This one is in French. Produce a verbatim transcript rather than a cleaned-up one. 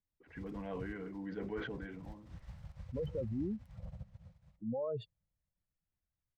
tu vas dans la rue euh, où ils aboient sur des gens. Moi, je t'avoue, moi,